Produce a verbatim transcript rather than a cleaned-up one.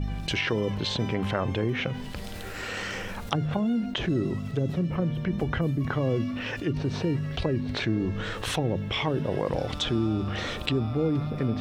to shore up the sinking foundation. I find, too, that sometimes people come because it's a safe place to fall apart a little, to give voice and